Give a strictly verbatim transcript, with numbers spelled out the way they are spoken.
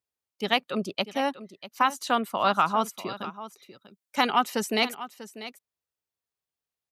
Direkt um die Ecke, Direkt um die Ecke fast schon vor eurer Haustüre. Vor eurer Haustüre. Kein Ort für Snacks. Kein Ort für Snacks.